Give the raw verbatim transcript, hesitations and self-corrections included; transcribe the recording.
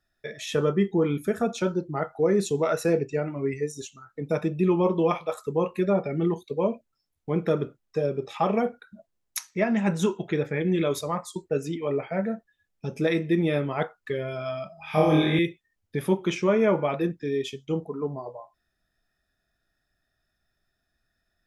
الشبابيك والفخد شدت معاك كويس وبقى ثابت، يعني ما بيهزش معاك. انت هتديله برضو واحدة اختبار كده، هتعمل له اختبار وانت بت بتحرك، يعني هتزقه كده فاهمني. لو سمعت صوت تزيق ولا حاجة هتلاقي الدنيا معاك. آه، حاول ايه تفك شوية وبعدين تشدهم كلهم مع بعض.